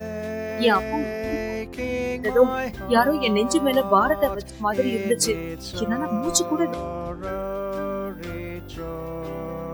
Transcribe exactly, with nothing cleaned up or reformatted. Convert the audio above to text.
என் அப்பா யாரோ என் நெஞ்சு மேல பாரத வச்ச மாதிரி இருந்துச்சு. என்னால மூச்சு கூட